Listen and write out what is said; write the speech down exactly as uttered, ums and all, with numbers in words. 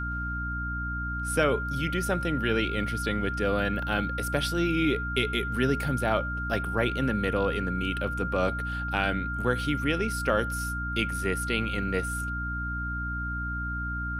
So you do something really interesting with Dylan, um, especially it, it really comes out like right in the middle, in the meat of the book, um, where he really starts existing in this